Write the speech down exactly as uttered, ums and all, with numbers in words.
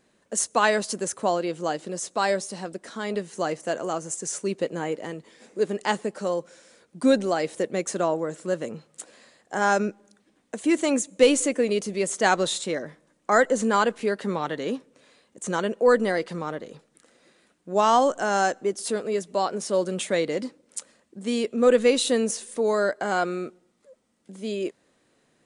aspires to this quality of life and aspires to have the kind of life that allows us to sleep at night and live an ethical, good life that makes it all worth living. Um, a few things basically need to be established here. Art is not a pure commodity. It's not an ordinary commodity. While uh, it certainly is bought and sold and traded, the motivations for um, the